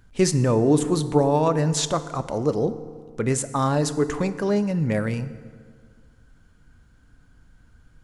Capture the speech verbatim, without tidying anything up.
His nose was broad and stuck up a little, but his eyes were twinkling and merry.